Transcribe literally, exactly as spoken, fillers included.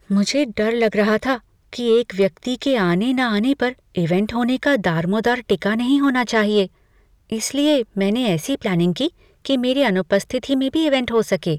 मुझे डर लग रहा था कि एक व्यक्ति के आने न आने पर इवेंट होने का दारमोदार टिका नहीं होना चाहिए, इसलिए मैंने ऐसी प्लानिंग की कि मेरी अनुपस्थिति में भी इवेंट हो सके।